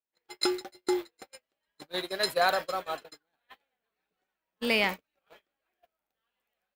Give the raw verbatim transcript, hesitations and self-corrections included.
வேடிக்கனே சேர அப்புறம் மாத்தணும் இல்லையா?